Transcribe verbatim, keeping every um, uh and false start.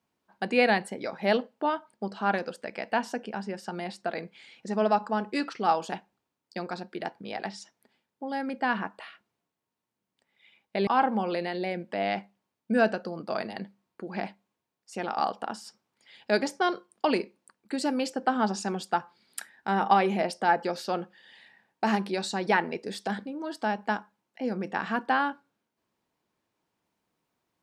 Mä tiedän, että se ei ole helppoa, mutta harjoitus tekee tässäkin asiassa mestarin. Ja se voi olla vaikka vain yksi lause, jonka sä pidät mielessä. Mulla ei ole mitään hätää. Eli armollinen, lempeä, myötätuntoinen puhe siellä altaassa. Ja oikeastaan oli kyse mistä tahansa semmoista ää, aiheesta, että jos on vähänkin jossain jännitystä, niin muista, että ei ole mitään hätää.